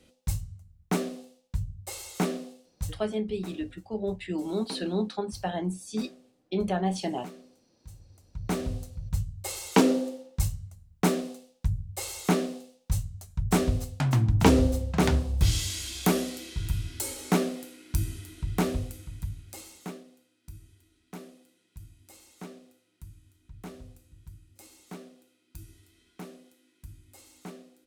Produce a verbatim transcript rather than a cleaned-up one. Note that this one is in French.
Le troisième pays le plus corrompu au monde selon Transparency International.